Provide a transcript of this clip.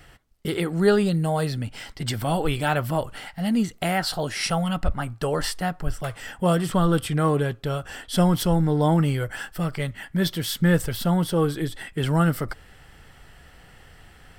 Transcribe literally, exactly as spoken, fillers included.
It, it really annoys me. Did you vote? Well, you got to vote. And then these assholes showing up at my doorstep with like, well, I just want to let you know that uh, so-and-so Maloney or fucking Mister Smith or so-and-so is, is, is running for...